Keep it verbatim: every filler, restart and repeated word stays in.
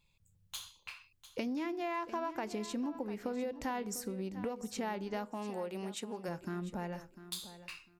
Ennyanja ya Kabaka kye kimu ku bifo by'otalisubiddwa kukyalirako ng'oli mu kibuga Kampala.